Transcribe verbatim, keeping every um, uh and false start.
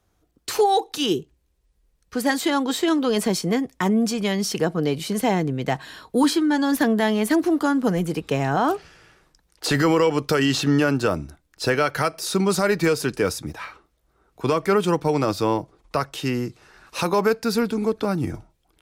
투옥기. 부산 수영구 수영동에 사시는 안진현 씨가 보내주신 사연입니다. 오십만 원 상당의 상품권 보내드릴게요. 지금으로부터 이십 년 전 제가 갓 스무 살이 되었을 때였습니다. 고등학교를 졸업하고 나서 딱히 학업에 뜻을 둔 것도 아니요.